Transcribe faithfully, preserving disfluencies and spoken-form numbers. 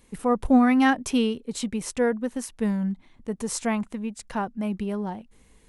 Before pouring out tea, it should be stirred with a spoon, that the strength of each cup may be alike.